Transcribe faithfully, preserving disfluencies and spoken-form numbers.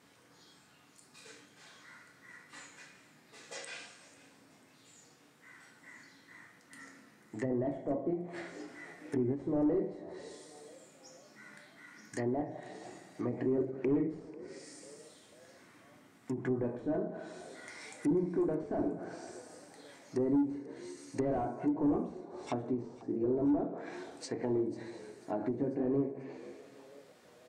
Then next topic, previous knowledge. Then next, material aids. Introduction. In introduction, there is there are three columns. First is serial number. Second is our teacher training